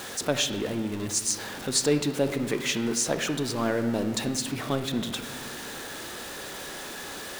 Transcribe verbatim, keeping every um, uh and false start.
especially alienists, have stated their conviction that sexual desire in men tends to be heightened at